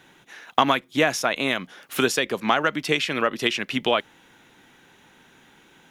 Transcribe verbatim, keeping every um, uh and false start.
I'm like, yes, I am, for the sake of my reputation, the reputation of people I